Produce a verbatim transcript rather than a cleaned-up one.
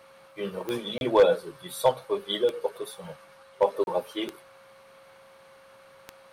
Une rue lilloise du centre-ville porte son nom, orthographié